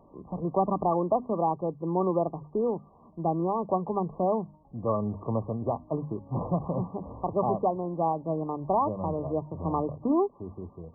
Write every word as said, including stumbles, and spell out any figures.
fer-li quatre preguntes sobre aquest món obert d'estiu. Damià, quan comenceu? Doncs comencem ja a l'estiu. Perquè oficialment ja, ja hi hem entrat, fa dos dies que som a l'estiu. Sí, sí, sí.